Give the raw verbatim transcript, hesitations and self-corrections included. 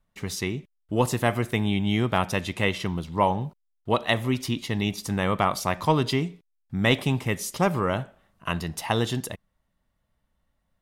Literacy. What if everything you knew about education was wrong? What every teacher needs to know about psychology, making kids cleverer, and intelligent.